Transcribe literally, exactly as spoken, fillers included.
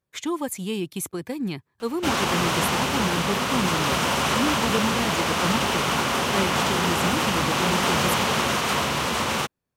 Якщо у вас є якісь питання, ви можете надіслати нам повідомлення. Ми будемо раді допомогти. А якщо не зможемо допомогти,